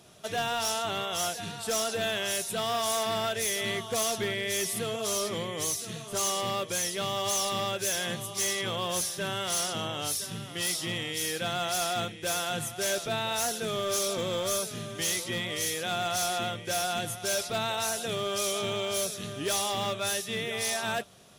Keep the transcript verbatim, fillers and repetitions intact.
شده تاریک و بیسو تا به یادت میافتم میگیرم دست به بلو میگیرم دست به بلو یا وجیعت